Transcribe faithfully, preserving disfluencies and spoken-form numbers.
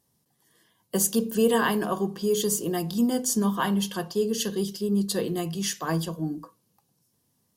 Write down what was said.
Es gibt weder ein europäisches Energienetz noch eine strategische Richtlinie zur Energiespeicherung.